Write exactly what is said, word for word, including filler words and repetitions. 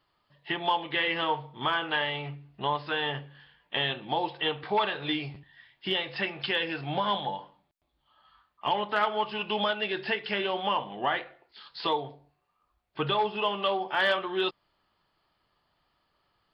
His mama gave him my name, you know what I'm saying? And most importantly, he ain't taking care of his mama. Only thing I want you to do, my nigga, take care of your mama, right? So, for those who don't know, I am the real